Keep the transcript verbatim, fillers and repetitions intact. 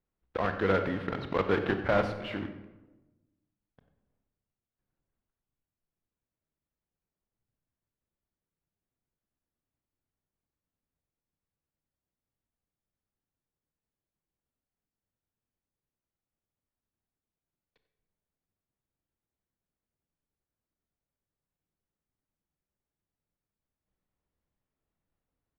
aren't good at defense, but they can pass and shoot.